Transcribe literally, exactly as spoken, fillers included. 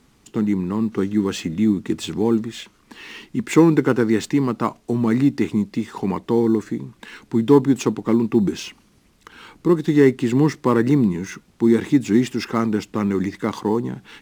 των υμνών του Αγίου Βασιλείου και της Βόλβης, υψώνονται κατά διαστήματα ομαλοί τεχνητοί χωματόλοφοι που οι ντόπιοι τους αποκαλούν τούμπες. Πρόκειται για οικισμούς παραλίμνιους που η αρχή της ζωής τους χάνεται στα νεολιθικά χρόνια